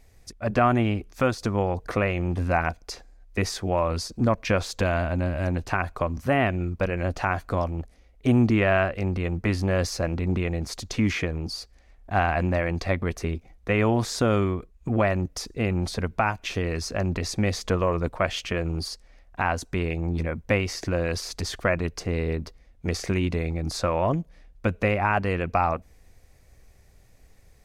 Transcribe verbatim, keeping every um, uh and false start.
Adani, first of all, claimed that this was not just uh, an, an attack on them, but an attack on India, Indian business and Indian institutions uh, and their integrity. They also went in sort of batches and dismissed a lot of the questions as being, you know, baseless, discredited, misleading, and so on. But they added about